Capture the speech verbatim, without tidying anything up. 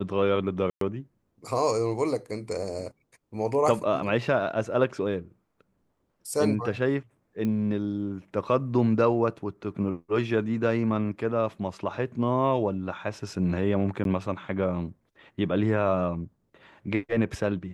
اتغير للدرجه دي؟ اه انا بقول لك انت، الموضوع راح في طب آه، حتة- معلش اسالك سؤال. ثاني انت معاك. شايف ان التقدم دوت والتكنولوجيا دي دايما كده في مصلحتنا، ولا حاسس ان هي ممكن مثلا حاجه يبقى ليها جانب سلبي؟